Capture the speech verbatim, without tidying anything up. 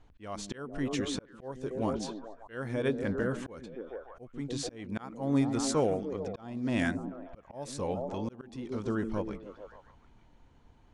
The austere preacher set forth at once, bareheaded and barefoot, hoping to save not only the soul of the dying man, but also the liberty of the Republic.